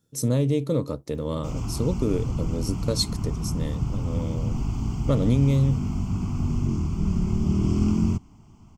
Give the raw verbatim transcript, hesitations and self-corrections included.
繋いでいくのかっていうのは、すごくやっぱ難しくてですね、あの、まあ、あの人間